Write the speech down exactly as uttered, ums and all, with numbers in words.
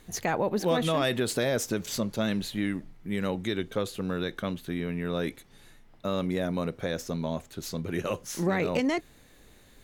Scott, what was the well, question? Well, no, I just asked if sometimes you, you know, get a customer that comes to you and you're like, um, yeah, I'm going to pass them off to somebody else. Right. You know? And that